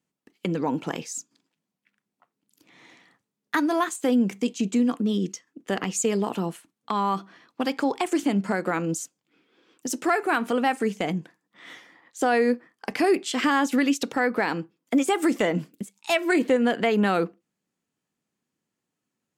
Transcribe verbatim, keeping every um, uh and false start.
in the wrong place. And the last thing that you do not need, that I see a lot of, are what I call everything programs. There's a program full of everything. So a coach has released a program and it's everything. It's everything that they know.